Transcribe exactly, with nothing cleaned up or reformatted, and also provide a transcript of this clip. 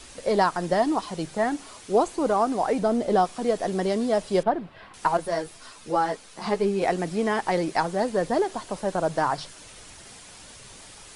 إلى عندان وحريتان وصوران وأيضا إلى قرية المريمية في غرب أعزاز، وهذه المدينة أي أعزاز لا زالت تحت سيطرة داعش.